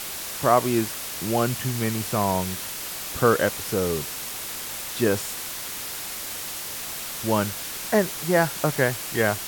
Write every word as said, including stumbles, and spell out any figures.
probably is one too many songs per episode. Just one. And yeah, okay, yeah.